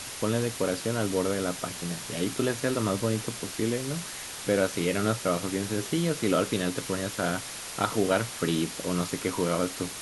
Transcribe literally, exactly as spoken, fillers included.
ponle decoración al borde de la página. Y ahí tú le hacías lo más bonito posible, ¿no? Pero así eran unos trabajos bien sencillos y luego al final te ponías a, a jugar Free o no sé qué jugabas tú.